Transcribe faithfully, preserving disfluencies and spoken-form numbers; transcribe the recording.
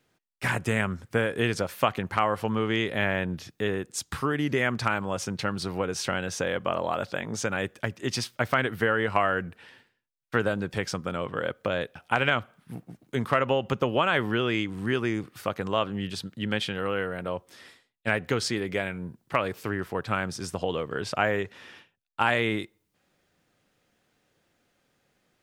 God damn, the, it is a fucking powerful movie, and it's pretty damn timeless in terms of what it's trying to say about a lot of things. And I, I it just I find it very hard for them to pick something over it. But I don't know, incredible. But the one I really, really fucking loved, and you just you mentioned it earlier, Randall, and I'd go see it again probably three or four times, is The Holdovers. I I